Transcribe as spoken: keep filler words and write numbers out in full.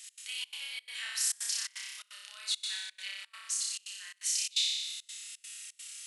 They had been in the house some time before the boys remembered their promise to meet them at the station.